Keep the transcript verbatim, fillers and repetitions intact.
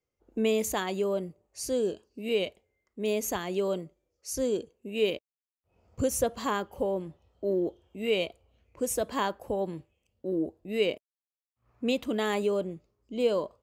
เมษายน四月เมษายน四月พฤษภาคม五月พฤษภาคม五月มิถุนายน六